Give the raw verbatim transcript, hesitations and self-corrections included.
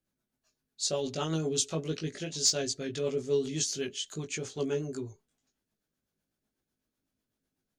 Saldana was publicly criticized by Dorival Justrich, coach of Flamengo.